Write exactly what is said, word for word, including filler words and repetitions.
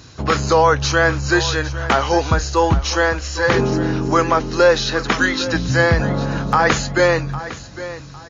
Bizarre transition, I hope my soul transcends where my flesh has reached its end. I spend